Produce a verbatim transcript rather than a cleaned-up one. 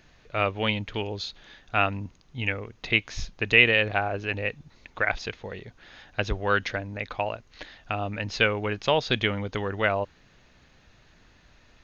uh, Voyant Tools, um, you know, takes the data it has and it graphs it for you as a word trend, they call it. Um, and so what it's also doing with the word whale